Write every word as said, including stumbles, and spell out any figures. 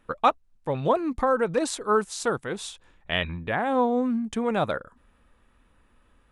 up from one part of this Earth's surface and down to another.